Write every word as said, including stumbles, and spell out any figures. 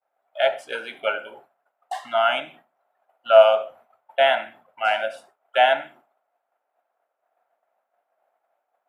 x is equal to nine log ten minus ten